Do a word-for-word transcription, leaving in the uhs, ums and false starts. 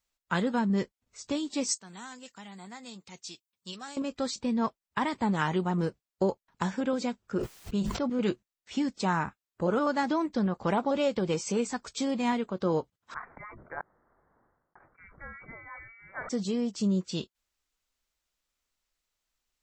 アルバム、ステージスとナーゲからななねん経ち、にまいめとしての新たなアルバムをアフロジャック、ピットブル、フューチャー、ポローダドンとのコラボレートで制作中であることをじゅういちにち